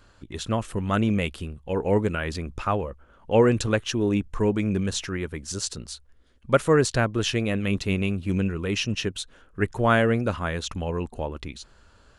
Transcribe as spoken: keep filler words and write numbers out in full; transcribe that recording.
is not for money-making or organizing power or intellectually probing the mystery of existence, but for establishing and maintaining human relationships requiring the highest moral qualities.